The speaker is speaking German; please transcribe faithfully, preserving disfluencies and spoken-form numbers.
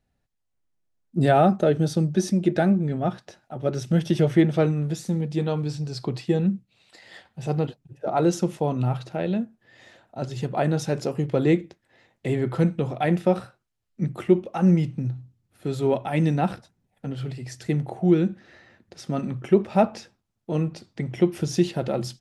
Ja, da habe ich mir so ein bisschen Gedanken gemacht, aber das möchte ich auf jeden Fall ein bisschen mit dir noch ein bisschen diskutieren. Es hat natürlich alles so Vor- und Nachteile. Also ich habe einerseits auch überlegt, ey, wir könnten doch einfach einen Club anmieten für so eine Nacht. Wäre natürlich extrem cool, dass man einen Club hat und den Club für sich hat als